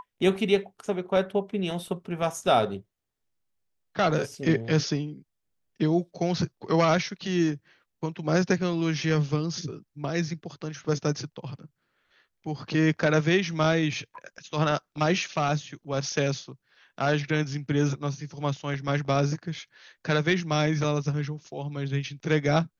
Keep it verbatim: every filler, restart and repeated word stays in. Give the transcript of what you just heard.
E eu queria saber qual é a tua opinião sobre privacidade. Cara, Assim, é- é assim, eu, conse- eu acho que quanto mais a tecnologia avança, mais importante a privacidade se torna. Porque cada vez mais eh, se torna mais fácil o acesso às grandes empresas, nossas informações mais básicas. Cada vez mais elas arranjam formas de a gente entregar